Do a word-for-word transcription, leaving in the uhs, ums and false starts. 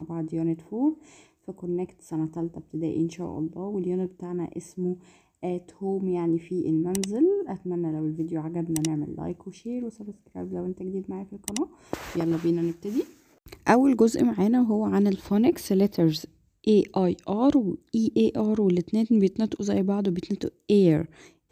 بعد يونت فور في كونكت سنة تالتة ابتدائي ان شاء الله. واليونت بتاعنا اسمه at home يعني في المنزل. اتمنى لو الفيديو عجبنا نعمل لايك وشير وسبسكرايب لو انت جديد معايا في القناة. يلا بينا نبتدي. اول جزء معانا هو عن الفونكس letters A I R و E A R والاتنين بيتنطقوا زي بعض وبيتنطقوا air